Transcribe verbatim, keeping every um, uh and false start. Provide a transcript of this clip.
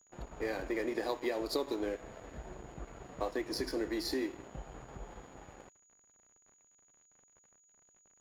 Yeah, I think I need to help you out with something there. I'll take the six hundred B C.